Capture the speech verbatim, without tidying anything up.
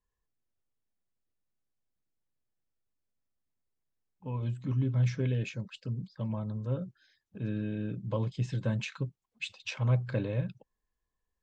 O özgürlüğü ben şöyle yaşamıştım zamanında. Ee, Balıkesir'den çıkıp işte Çanakkale'ye